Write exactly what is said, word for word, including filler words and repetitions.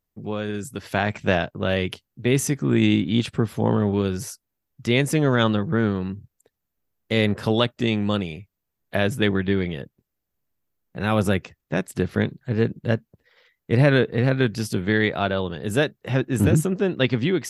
was the fact that like basically each performer was dancing around the room and collecting money as they were doing it. And I was like, that's different. I did that. It had a, it had a, just a very odd element. Is that, is that mm-hmm. something like, have you,